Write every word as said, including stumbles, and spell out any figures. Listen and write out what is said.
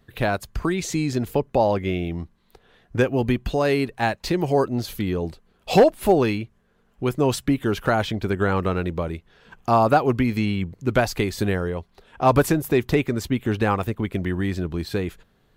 Cats preseason football game that will be played at Tim Hortons Field, hopefully with no speakers crashing to the ground on anybody. Uh, that would be the, the best case scenario. Uh, but since they've taken the speakers down, I think we can be reasonably safe.